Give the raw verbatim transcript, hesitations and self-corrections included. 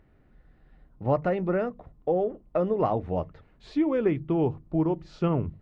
votar em branco ou anular o voto. Se o eleitor, por opção,